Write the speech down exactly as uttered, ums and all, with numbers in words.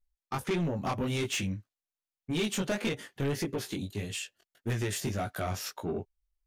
a filmom alebo niečím. Niečo také, ktoré si proste ideš, vezieš si zákazku,